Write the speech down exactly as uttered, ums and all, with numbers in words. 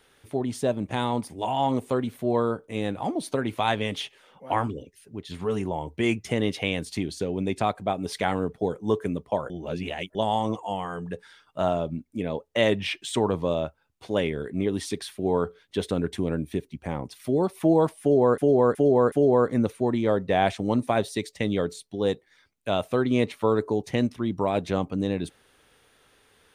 forty-seven pounds, long thirty-four and almost thirty-five inch wow. arm length, which is really long, big ten inch hands too. So when they talk about in the scouting report, looking the part, yeah, long armed, um, you know, edge sort of a player, nearly six foot four, just under two hundred fifty pounds, four, four, four, four, four, four in the forty yard dash, one, five, six, ten yard split, uh, thirty inch vertical, ten, three broad jump. And then it is